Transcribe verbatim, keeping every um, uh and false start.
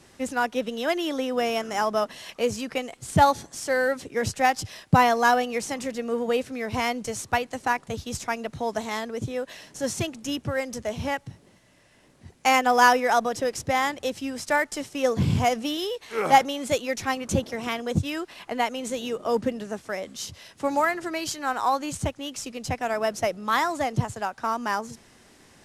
is not giving you any leeway in the elbow, is you can self-serve your stretch by allowing your center to move away from your hand despite the fact that he's trying to pull the hand with you. So sink deeper into the hip and allow your elbow to expand. If you start to feel heavy, Ugh. that means that you're trying to take your hand with you, and that means that you opened the fridge. For more information on all these techniques, you can check out our website, miles and tessa dot com. Miles